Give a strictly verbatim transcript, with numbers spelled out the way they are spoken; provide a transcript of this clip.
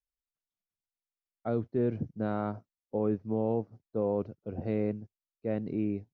Awdur na oedd modd dod yr hen gen i.